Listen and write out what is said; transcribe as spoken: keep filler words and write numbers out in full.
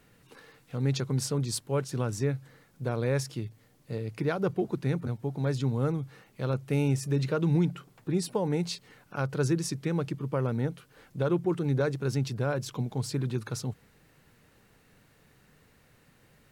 Realmente a Comissão de Esportes e Lazer da Alesc, é, criada há pouco tempo, né, um pouco mais de um ano, ela tem se dedicado muito, principalmente a trazer esse tema aqui para o Parlamento, dar oportunidade para as entidades como o Conselho de Educação